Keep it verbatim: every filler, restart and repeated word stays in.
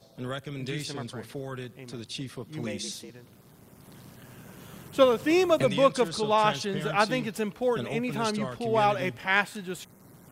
and recommendations were forwarded Amen. to the chief of police. So the theme of the, the book of Colossians, of I think it's important anytime you pull out a passage of